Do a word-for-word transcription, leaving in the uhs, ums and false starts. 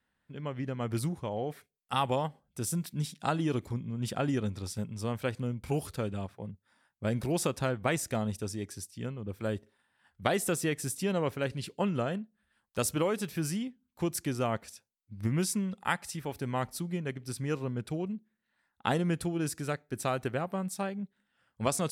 immer wieder mal Besucher auf, aber das sind nicht alle ihre Kunden und nicht alle ihre Interessenten, sondern vielleicht nur ein Bruchteil davon. Weil ein großer Teil weiß gar nicht, dass sie existieren oder vielleicht weiß, dass sie existieren, aber vielleicht nicht online. Das bedeutet für sie, kurz gesagt, wir müssen aktiv auf den Markt zugehen, da gibt es mehrere Methoden. Eine Methode ist gesagt, bezahlte Werbeanzeigen. Und was